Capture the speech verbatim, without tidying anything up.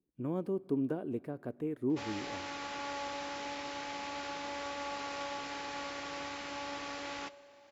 ᱱᱚᱣᱟ ᱫᱚ ᱛᱩᱢᱫᱟᱜ ᱞᱮᱠᱟ ᱠᱟᱛᱮ ᱨᱩ ᱦᱩᱭᱩᱜᱼᱟ।